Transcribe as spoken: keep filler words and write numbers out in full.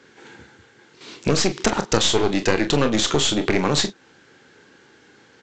Non si tratta solo di te, ritorno al discorso di prima, non si